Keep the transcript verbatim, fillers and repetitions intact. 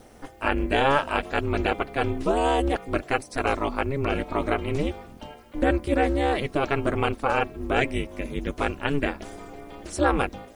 Anda akan mendapatkan banyak berkat secara rohani melalui program ini, dan kiranya itu akan bermanfaat bagi kehidupan Anda. Selamat